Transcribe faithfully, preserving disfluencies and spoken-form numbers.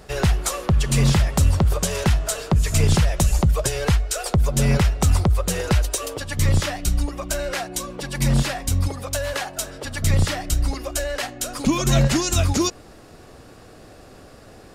Kurwa, kurwa, kurwa.